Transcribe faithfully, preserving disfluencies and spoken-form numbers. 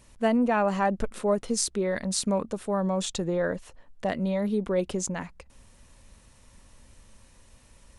Then Galahad put forth his spear and smote the foremost to the earth, that near he brake his neck.